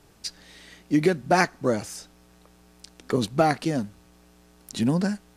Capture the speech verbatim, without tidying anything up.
you get back breath. It goes back in. Do you know that?